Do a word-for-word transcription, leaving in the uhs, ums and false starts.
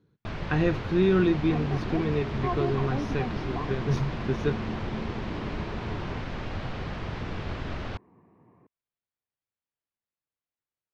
I have clearly been discriminated because of my sex. That's it.